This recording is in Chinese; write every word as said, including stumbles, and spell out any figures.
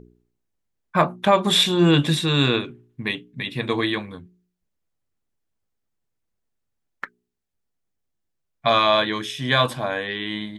它它不是就是每每天都会用的。呃，有需要才